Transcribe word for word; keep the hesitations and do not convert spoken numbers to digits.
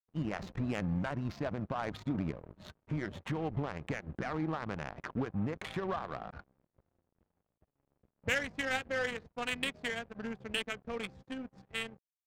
E S P N ninety-seven point five Studios. Here's Joel Blank and Barry Laminack with Nick Sharara. Barry's here at Barry is Funny. Nick's here at the producer Nick. I'm Cody Stutes. And